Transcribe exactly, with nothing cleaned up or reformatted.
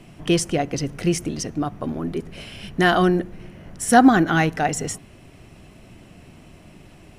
keskiaikaiset kristilliset mappamundit. Nämä on samanaikaisesti